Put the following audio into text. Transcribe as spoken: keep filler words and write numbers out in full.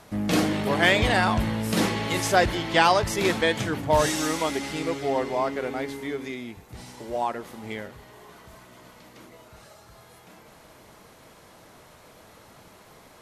We're hanging out inside the Galaxy Adventure Party Room on the Kemah Boardwalk. Got a nice view of the water from here.